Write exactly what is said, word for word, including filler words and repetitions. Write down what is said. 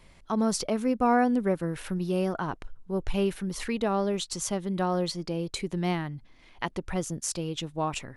Almost every bar on the river from Yale up will pay from three dollars to seven dollars a day to the man at the present stage of water.